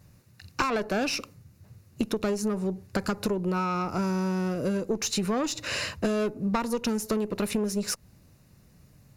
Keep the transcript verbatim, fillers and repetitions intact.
ale też, i tutaj znowu taka trudna e, uczciwość, e, bardzo często nie potrafimy z nich